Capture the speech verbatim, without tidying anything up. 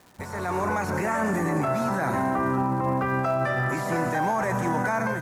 Es el amor más grande de mi vida. Y sin temor a equivocarme.